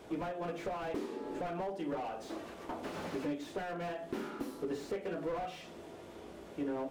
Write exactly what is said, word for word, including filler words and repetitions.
you might want to try, try multi-rods. You can experiment with a stick and a brush, you know,